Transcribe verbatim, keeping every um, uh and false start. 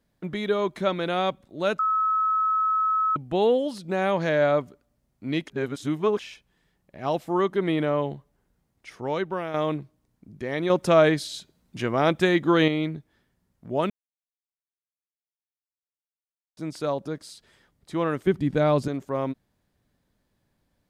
Beto coming up. Let's. The Bulls now have Nick Nurkic, Al-Farouq Amino, Troy Brown, Daniel Tice, Javonte Green, one Celtics, two hundred fifty thousand from